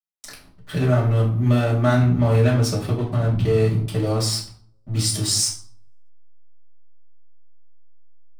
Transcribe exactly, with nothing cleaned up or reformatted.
خیلی ممنون. م- من مایلم اضافه بکنم که این کلاس بیست و سه